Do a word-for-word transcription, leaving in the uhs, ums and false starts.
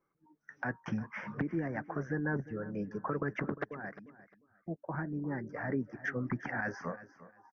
Ati “Biriya yakoze nabyo ni igikorwa cy'ubutwari kuko hano i Nyange hari igicumbi cyazo